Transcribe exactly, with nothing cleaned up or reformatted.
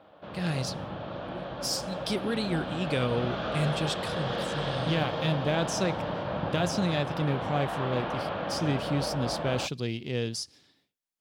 Guys, get rid of your ego and just come clean. Yeah, and that's like, that's something I think can apply for like the city of Houston especially is